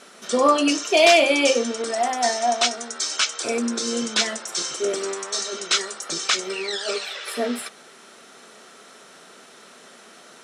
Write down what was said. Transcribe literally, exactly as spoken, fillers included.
Boy, you came around and you knocked it down, knocked it down. Some